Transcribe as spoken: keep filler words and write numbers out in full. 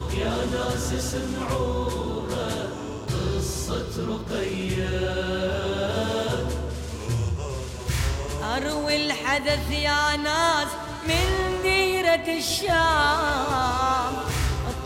يا ناس اسمعوها قصة رقية، أروي الحدث يا ناس من ديرة الشام.